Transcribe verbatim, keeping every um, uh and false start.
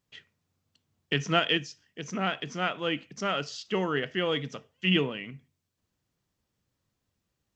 It's not. It's it's not. It's not like it's not a story. I feel like it's a feeling.